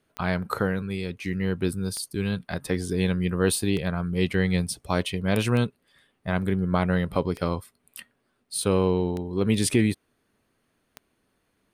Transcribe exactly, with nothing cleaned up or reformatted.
I am currently a junior business student at Texas A and M University, and I'm majoring in supply chain management, and I'm going to be minoring in public health. So let me just give you